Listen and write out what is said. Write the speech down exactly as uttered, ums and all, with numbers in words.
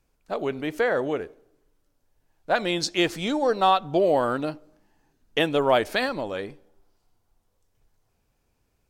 That wouldn't be fair, would it? That means if you were not born in the right family,